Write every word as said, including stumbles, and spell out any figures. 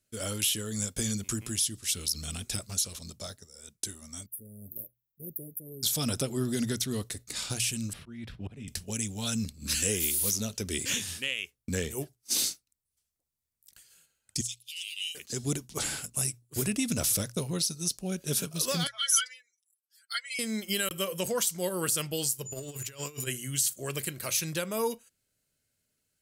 I was sharing that pain in the pre-pre super shows, and man, I tapped myself on the back of the head too, and that, uh, that that's always fun. I thought we were going to go through a concussion-free twenty twenty-one. Nay, was not to be. Nay, nay. Nope. Do you think it would like would it even affect the horse at this point if it was? Well, I, I mean, I mean, you know, the the horse more resembles the bowl of Jello they used for the concussion demo.